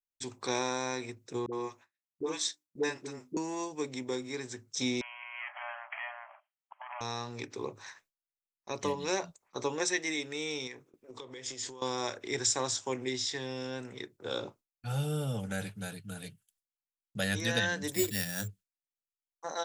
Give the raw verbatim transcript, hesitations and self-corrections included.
Suka gitu, terus dan tentu bagi-bagi rezeki orang gitu loh, atau Iya iya enggak iya. atau enggak saya jadi ini, buka beasiswa Irsals Foundation gitu. Oh, menarik menarik menarik. Banyak juga ya Iya, jadi bisnisnya ya.